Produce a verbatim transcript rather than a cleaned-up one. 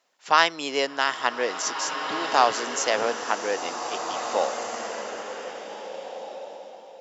five million nine hundred sixty-two thousand seven hundred eighty-four.